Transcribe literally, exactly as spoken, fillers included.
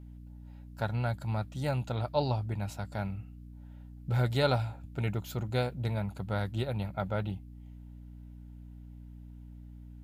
karena kematian telah Allah binasakan. Bahagialah penduduk surga dengan kebahagiaan yang abadi.